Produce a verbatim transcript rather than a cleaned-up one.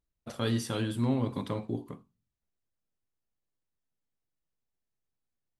travailler sérieusement euh, quand tu es en cours, quoi.